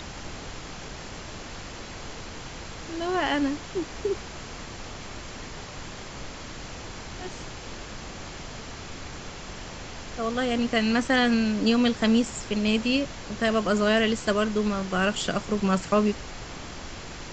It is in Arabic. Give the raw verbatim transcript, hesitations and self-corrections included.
اللي هو انا. بس والله يعني كان مثلا يوم الخميس في النادي، كنت ببقى صغيرة لسه برضو ما بعرفش اخرج مع اصحابي.